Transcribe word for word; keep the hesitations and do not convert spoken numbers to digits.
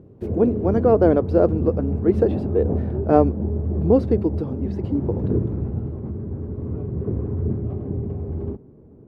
When when I go out there and observe and, look and research this a bit, um, most people don't use the keyboard.